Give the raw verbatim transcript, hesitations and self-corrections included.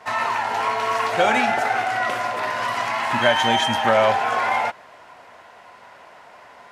Cody, congratulations, bro.